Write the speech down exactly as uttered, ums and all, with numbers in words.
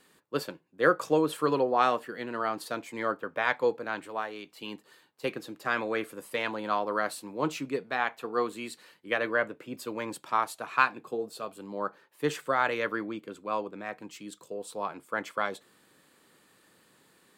listen, they're closed for a little while if you're in and around Central New York. They're back open on July eighteenth, taking some time away for the family and all the rest. And once you get back to Rosie's, you got to grab the pizza, wings, pasta, hot and cold subs, and more. Fish Friday every week as well with the mac and cheese, coleslaw, and French fries.